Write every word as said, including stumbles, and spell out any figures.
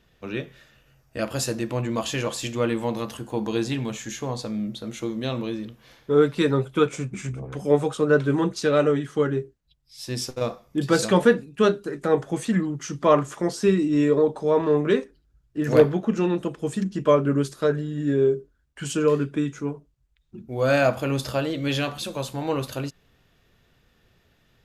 projet. Et après, ça dépend du marché. Genre, si je dois aller vendre un truc au Brésil, moi, je suis chaud, hein, ça me, ça me chauffe bien, le Brésil. Ok, donc toi, tu, tu, pour, en fonction de la demande, tu iras là où il faut aller. C'est ça, Et c'est parce qu'en ça. fait, toi, tu as un profil où tu parles français et en- couramment anglais. Et je vois Ouais. beaucoup de gens dans ton profil qui parlent de l'Australie, euh, tout ce genre de pays, tu vois. Ouais, après l'Australie. Mais j'ai l'impression qu'en ce moment, l'Australie,